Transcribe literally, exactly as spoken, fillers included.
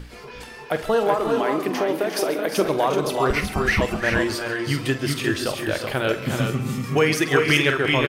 I play a lot of mind control effects. I, I took a lot of inspiration from Shelter Manary's You Did This to Yourself deck, kind of kind of ways that you're beating up your opponent.